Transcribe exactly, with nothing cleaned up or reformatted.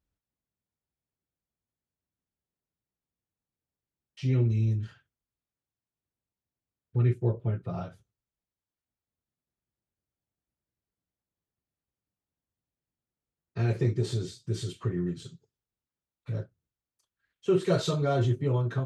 Geo mean twenty-four point five. And I think this is this is pretty reasonable. Okay. So it's got some guys you feel uncomfortable.